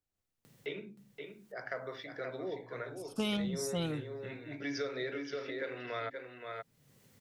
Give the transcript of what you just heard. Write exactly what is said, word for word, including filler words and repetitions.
acaba ficando acaba louco, ficando né? Sim, tem um, sim. Tem um, um prisioneiro que fica numa, numa